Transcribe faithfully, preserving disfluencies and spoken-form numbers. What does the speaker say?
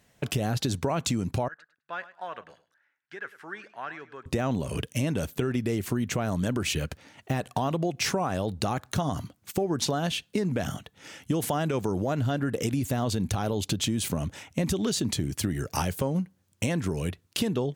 Podcast is brought to you in part by Audible. Get a free audiobook download and a thirty-day free trial membership at audibletrial.com forward slash inbound. You'll find over one hundred eighty thousand titles to choose from and to listen to through your iPhone, Android, Kindle,